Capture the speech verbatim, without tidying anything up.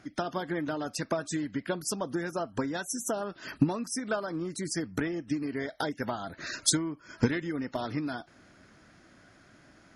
तापाग्रे डाला छेपाची विक्रमसम्म दुई हजार बयासी साल मंगसिर लाला नीची से ब्रे दिने रे आइतबार छु रेडियो नेपाल हिन्ना